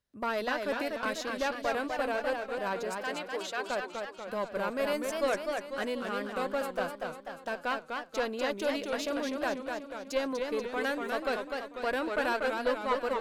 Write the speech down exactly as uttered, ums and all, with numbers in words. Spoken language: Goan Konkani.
बायलां खातीर आशिल्ल्या परंपरागत राजस्थानी पोशाखात धोंपरामेरेन स्कर्ट आनी ल्हान टॉप आसता, ताका चनिया चोली अशें म्हणटात, जें मुखेलपणान फकत परंपरागत लोक वापरतात.